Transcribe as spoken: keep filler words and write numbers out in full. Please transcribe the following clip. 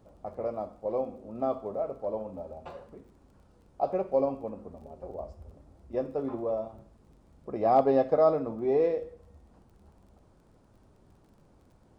అక్కడ నాకు పొలం ఉన్నా కూడా అక్కడ పొలం ఉండాలి అని చెప్పి అక్కడ పొలం కొనుక్కున్నమాట వాస్తవం. ఎంత విలువ? ఇప్పుడు యాభై ఎకరాలు నువ్వే